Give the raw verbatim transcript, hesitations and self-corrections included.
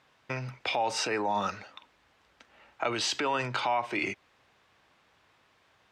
Paul Celan. I was spilling coffee